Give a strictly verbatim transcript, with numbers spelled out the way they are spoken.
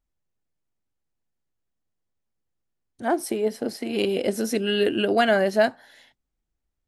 Ah, sí, eso sí, eso sí, lo, lo bueno de esa.